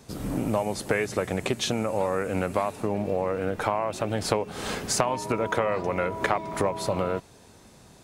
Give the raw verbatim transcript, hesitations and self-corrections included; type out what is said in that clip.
normal space like in a kitchen or in a bathroom or in a car or something. So sounds that occur when a cup drops on a